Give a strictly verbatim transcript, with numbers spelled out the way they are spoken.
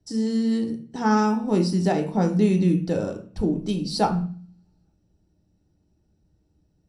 之它会是在一块绿绿的土地上。